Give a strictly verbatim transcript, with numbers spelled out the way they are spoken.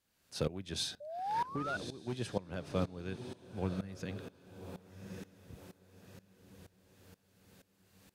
So we just we like, we just wanted to have fun with it more than anything.